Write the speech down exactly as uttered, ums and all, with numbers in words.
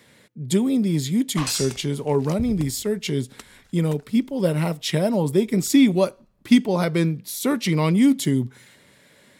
doing these YouTube searches or running these searches, you know, people that have channels, they can see what people have been searching on YouTube.